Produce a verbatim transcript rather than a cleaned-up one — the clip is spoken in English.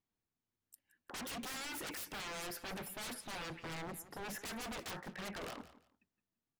Portuguese explorers were the first Europeans to discover the archipelago.